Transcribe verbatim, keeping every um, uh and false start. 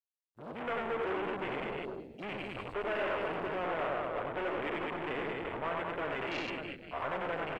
ఈ సంప్రదాయ పంచదార పంటల వేడుకుంటే సమాజంగా అనేది ఆనందానికి